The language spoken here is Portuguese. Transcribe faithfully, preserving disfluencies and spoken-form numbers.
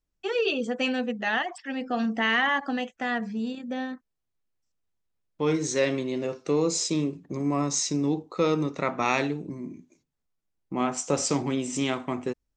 E aí, você tem novidades pra me contar? Como é que tá a vida? Pois é, menina, eu tô assim, numa sinuca no trabalho, um- uma situação ruinzinha aconteceu.